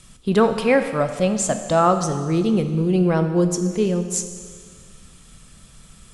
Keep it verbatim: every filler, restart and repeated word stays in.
He don't care for a thing except dogs and reading and mooning round woods and fields.